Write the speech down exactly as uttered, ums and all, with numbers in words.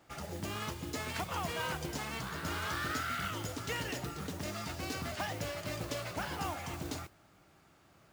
Come on now. Get it. Hey, right on.